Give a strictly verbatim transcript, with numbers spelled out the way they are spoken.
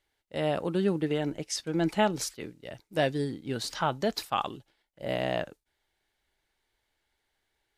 Eh, och då gjorde vi en experimentell studie där vi just hade ett fall. Eh,